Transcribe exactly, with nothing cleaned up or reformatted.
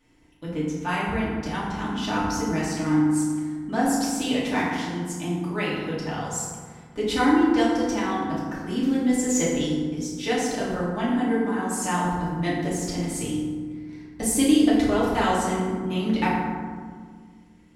With its vibrant downtown shops and restaurants, must-see attractions, and great hotels, the charming Delta town of Cleveland, Mississippi is just over one hundred miles south of Memphis, Tennessee, a city of twelve thousand named after